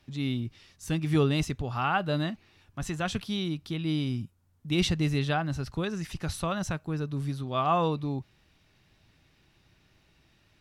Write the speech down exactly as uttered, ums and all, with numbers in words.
de sangue, violência e porrada, né? Mas vocês acham que, que ele deixa a desejar nessas coisas e fica só nessa coisa do visual, do...